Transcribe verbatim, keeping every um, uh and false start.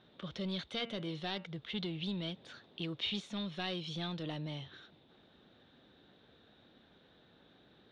pour tenir tête à des vagues de plus de huit mètres et au puissant va-et-vient de la mer.